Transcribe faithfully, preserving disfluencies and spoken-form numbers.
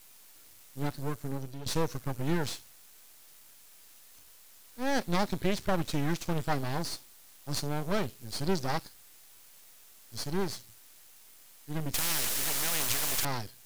You have to work for another D S O for a couple of years. Eh, non-compete's probably two years, twenty-five miles. That's a long way. Yes, it is, Doc. Yes, it is. You're going to be tired. You're going to millions. You're going to be tired.